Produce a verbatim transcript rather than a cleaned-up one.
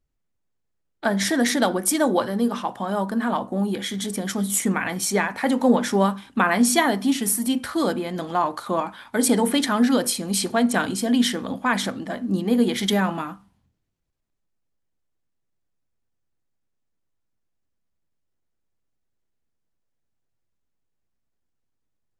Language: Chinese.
嗯，是的，是的，我记得我的那个好朋友跟她老公也是之前说去马来西亚，她就跟我说，马来西亚的的士司机特别能唠嗑，而且都非常热情，喜欢讲一些历史文化什么的。你那个也是这样吗？